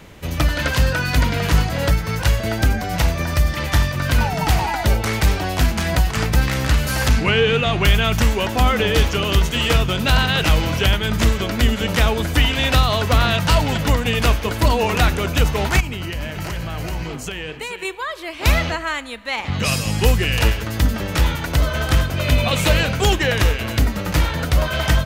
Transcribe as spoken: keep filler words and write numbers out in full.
Well, I went out to a party just the other night. I was jamming to the music, I was feeling alright. I was burning up the floor like a disco maniac when my woman said, "Baby, why's your hair behind your back?" Got a boogie. I said boogie.